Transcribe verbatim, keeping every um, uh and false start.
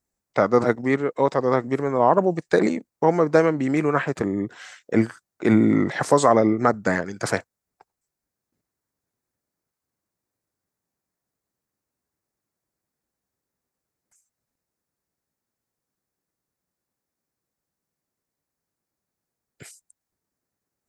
تعدادها كبير، اه تعدادها كبير من العرب، وبالتالي هم دايما بيميلوا ناحية ال... ال... الحفاظ على المادة، يعني انت فاهم.